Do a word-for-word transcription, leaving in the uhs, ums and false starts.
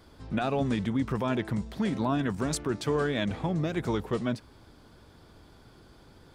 Not only do we provide a complete line of respiratory and home medical equipment,